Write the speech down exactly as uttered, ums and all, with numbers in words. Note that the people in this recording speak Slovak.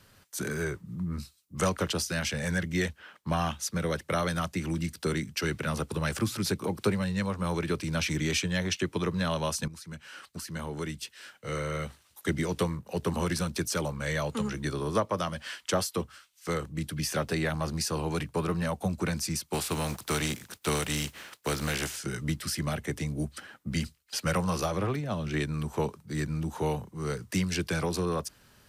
veľká časť našej energie má smerovať práve na tých ľudí, ktorí, čo je pre nás a potom aj frustrujúce, o ktorým ani nemôžeme hovoriť o tých našich riešeniach ešte podrobne, ale vlastne musíme, musíme hovoriť e, keby o tom, o tom horizonte celom, hej, a o tom, mm. že kde toto zapadáme. Často v bí tú bí stratégiách má zmysel hovoriť podrobne o konkurencii spôsobom, ktorý, ktorý povedzme, že v bí tú sí marketingu by sme rovno zavrhli, ale že jednoducho, jednoducho tým, že ten rozhodovací